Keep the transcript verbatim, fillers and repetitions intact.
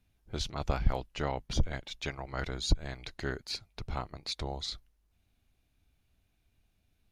His mother held jobs at General Motors and Gertz department stores.